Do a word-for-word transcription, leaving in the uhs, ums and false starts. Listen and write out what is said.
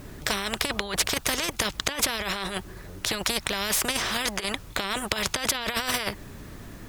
काम के बोझ के तले दबता जा रहा हूँ, क्योंकि क्लास में हर दिन काम बढ़ता जा रहा है।